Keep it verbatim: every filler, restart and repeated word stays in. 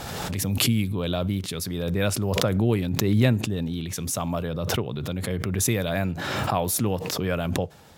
liksom Kygo eller Avicii och så vidare, deras låtar går ju inte egentligen i liksom samma röda tråd, utan du kan ju producera en house-låt och göra en pop